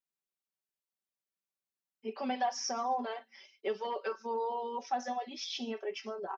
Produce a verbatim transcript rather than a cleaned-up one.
recomendação, né? Eu vou, eu vou fazer uma listinha para te mandar.